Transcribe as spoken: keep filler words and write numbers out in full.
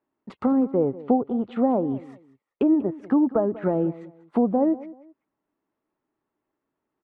Prizes for each race. In the school boat race, for those